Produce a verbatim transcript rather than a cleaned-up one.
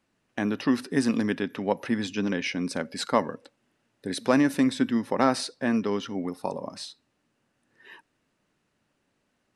And the truth isn't limited to what previous generations have discovered. There is plenty of things to do for us and those who will follow us.